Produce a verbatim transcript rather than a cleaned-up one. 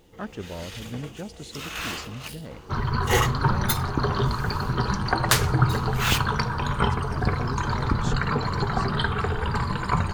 Archibald had been a justice of the peace in his day.